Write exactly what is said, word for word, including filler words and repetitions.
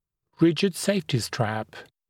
Rigid safety strap.